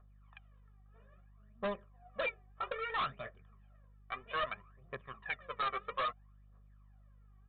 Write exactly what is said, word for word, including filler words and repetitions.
Well, wait, how come you're not infected? I'm German. It protects the virus above.